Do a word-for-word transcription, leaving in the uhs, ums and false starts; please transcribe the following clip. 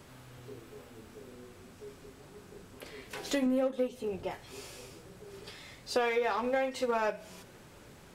It's doing the ugly thing again. So yeah, I'm going to uh,